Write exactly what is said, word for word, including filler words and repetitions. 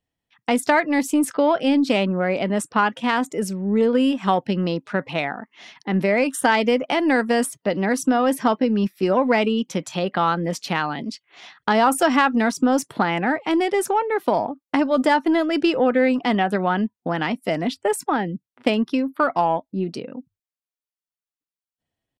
I start nursing school in January, and this podcast is really helping me prepare. I'm very excited and nervous, but Nurse Mo is helping me feel ready to take on this challenge. I also have Nurse Mo's planner, and it is wonderful. I will definitely be ordering another one when I finish this one. Thank you for all you do.